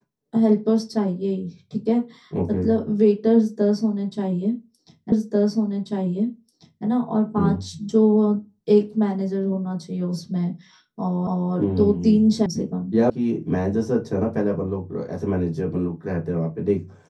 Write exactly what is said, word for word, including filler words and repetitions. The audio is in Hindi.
हेल्पर्स चाहिए ही, ठीक है। ओके। मतलब वेटर्स दस होने चाहिए, दस होने चाहिए, है ना। और हम्म। पांच जो, एक मैनेजर होना चाहिए उसमें, और दो तीन हम्म। शेफ से कम। या कि मैनेजर से अच्छा है ना, पहले अपन लोग ऐसे मैनेजर अपन लोग रहते हैं वहाँ पे, देख